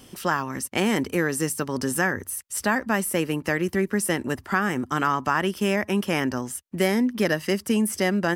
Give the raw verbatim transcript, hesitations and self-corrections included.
flowers, and irresistible desserts. Start by saving thirty-three percent with Prime on all body care and candles. Then get a fifteen stem bunch